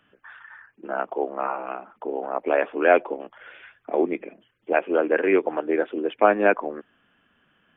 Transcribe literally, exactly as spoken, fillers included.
na, con, a, con a Playa Fluvial, con a única Playa Fluvial de Río, con bandeira azul de España, con